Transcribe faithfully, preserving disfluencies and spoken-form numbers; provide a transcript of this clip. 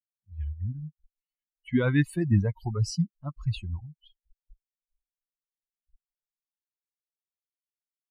virgule, tu avais fait des acrobaties impressionnantes.